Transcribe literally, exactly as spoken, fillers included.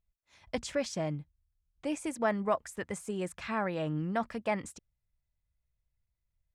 Attrition. This is when rocks that the sea is carrying knock against